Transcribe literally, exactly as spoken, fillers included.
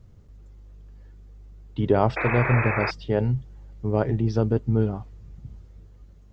Die Darstellerin der Bastienne war Elisabeth Müller.